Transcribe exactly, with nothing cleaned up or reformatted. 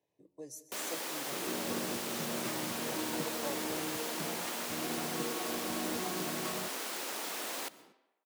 was the second.